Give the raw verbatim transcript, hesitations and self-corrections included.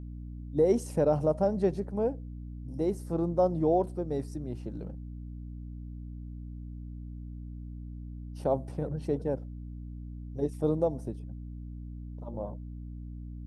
Lay's ferahlatan cacık mı? Lay's fırından yoğurt ve mevsim yeşilli mi? Şampiyonu şeker. Lay's fırından mı seçiyorsun? Tamam.